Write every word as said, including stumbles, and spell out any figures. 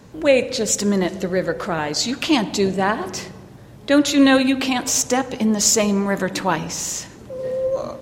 "Wait just a minute," the river cries. "You can't do that. Don't you know you can't step in the same river twice?"